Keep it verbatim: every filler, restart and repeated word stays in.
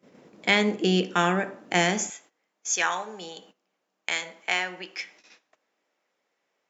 N A R S, Xiaomi, and Airwick.